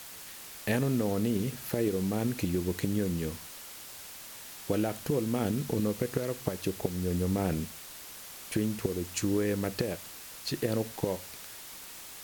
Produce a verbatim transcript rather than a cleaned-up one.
En ononi fairo man kiyubo ki nyonyo. Walak tuol man onope twero pacho kom nyonyo man. Chwiny tuolo chue matek chi en okok.